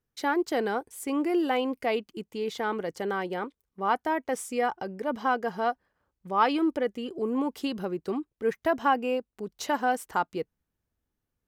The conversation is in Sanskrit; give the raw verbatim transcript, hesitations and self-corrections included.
काञ्चन सिङ्गल् लैन् कैट् इत्येषां रचनायां, वाताटस्य अग्रभागः वायुं प्रति उन्मुखी भवितुं, पृष्ठभागे पुच्छः स्थाप्यते।